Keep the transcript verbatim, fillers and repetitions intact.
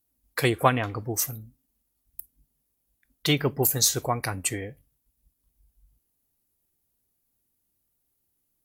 可以观两个部分。第一个部分是观感觉，